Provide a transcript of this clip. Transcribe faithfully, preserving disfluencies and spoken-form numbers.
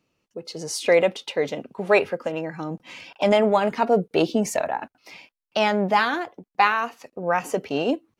which is a straight up detergent, great for cleaning your home, and then one cup of baking soda. And that bath recipe